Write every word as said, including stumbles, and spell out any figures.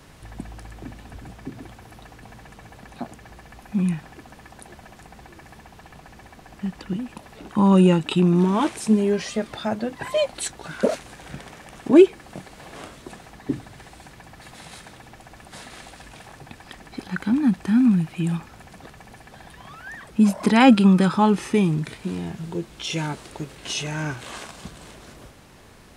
Nie. Etui. O, jaki mocny, już się pcha do cycka. Uj. I feel like I'm not done with you. He's dragging the whole thing. Yeah, good job, good job.